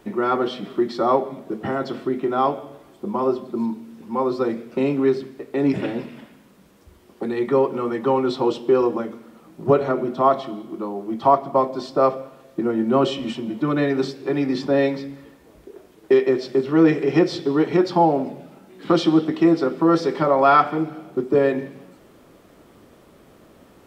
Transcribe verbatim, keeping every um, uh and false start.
They grab her, she freaks out. The parents are freaking out. The mother's, the mother's like angry as anything. And they go, you know, they go in this whole spiel of like, what have we taught you? You know, we talked about this stuff. You know, you know you shouldn't be doing any of this, any of these things. It, it's, it's really, it hits, it hits home, especially with the kids. At first, they're kind of laughing, but then